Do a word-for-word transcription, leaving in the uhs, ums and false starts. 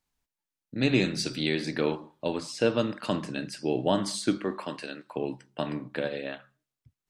Millions of years ago, our seven continents were one supercontinent called Pangaea.